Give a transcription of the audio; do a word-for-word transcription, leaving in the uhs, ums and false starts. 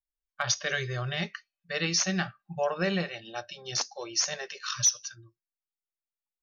Asteroide honek bere izena Bordeleren latinezko izenetik jasotzen du.